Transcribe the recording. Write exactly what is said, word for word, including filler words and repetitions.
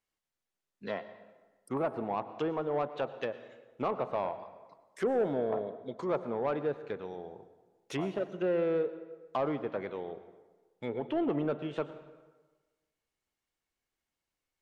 ね。くがつもあっという間に終わっちゃって。なんかさ、今日ももうくがつの終わりですけど、T シャツで歩いてたけど、もうほとんどみんな T シャツ